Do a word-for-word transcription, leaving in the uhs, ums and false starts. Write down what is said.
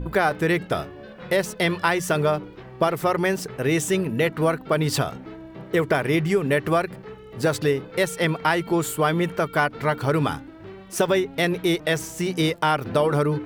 का अतिरिक्त एसएमआईसँग performance racing network पनि छ, एउटा रेडियो नेटवर्क जसले एसएमआईको स्वामित्वका ट्रकहरूमा सबै एनएससीएआर दौडहरू